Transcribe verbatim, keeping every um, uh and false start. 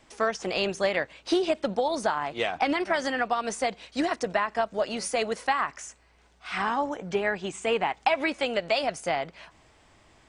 first and Ames later. He hit the bullseye. Yeah. And then President Obama said, you have to back up what you say with facts. How dare he say that? Everything that they have said